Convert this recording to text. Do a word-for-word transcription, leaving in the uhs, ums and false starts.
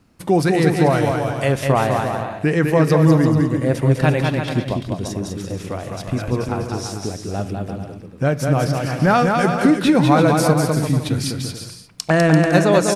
Of course, the air fryer. Air fryer. The air fryers are moving. Air fryer. We can't actually keep up with the sales of air fryers. People are just like loving them. That's nice. Now, uh, could you highlight some of the features? Um, as I was